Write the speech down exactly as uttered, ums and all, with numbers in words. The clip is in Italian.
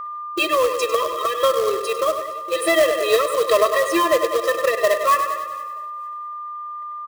In ultimo, ma non ultimo, il venerdì ho avuto l'occasione di poter prendere parte